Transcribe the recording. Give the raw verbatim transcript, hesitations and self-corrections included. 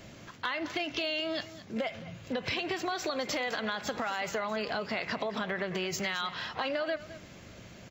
I'm thinking that the pink is most limited. I'm not surprised. There are only, okay, a couple of hundred of these now. I know they're